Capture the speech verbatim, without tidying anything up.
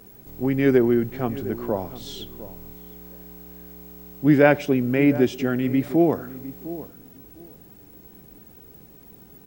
we knew that we would come to the cross. We've actually made this journey before.